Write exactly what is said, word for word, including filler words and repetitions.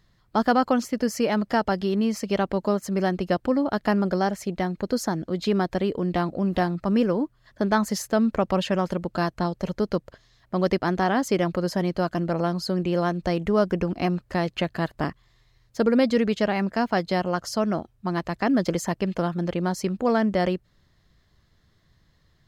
Mahkamah Konstitusi M K pagi ini sekira pukul sembilan tiga puluh akan menggelar sidang putusan uji materi Undang-Undang Pemilu tentang sistem proporsional terbuka atau tertutup. Mengutip Antara, sidang putusan itu akan berlangsung di lantai dua gedung M K Jakarta. Sebelumnya juru bicara M K Fajar Laksono mengatakan majelis hakim telah menerima simpulan dari